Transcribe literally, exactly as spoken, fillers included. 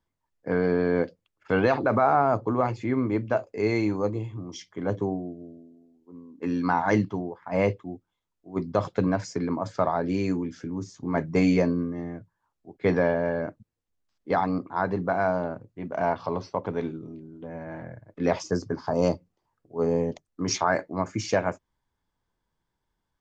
آه، في الرحلة بقى كل واحد فيهم بيبدأ إيه يواجه مشكلاته اللي مع عيلته وحياته، والضغط النفسي اللي مأثر عليه، والفلوس وماديا آه، وكده. يعني عادل بقى بيبقى خلاص فاقد ال- آه، الإحساس بالحياة، ومش عا... ومفيش شغف.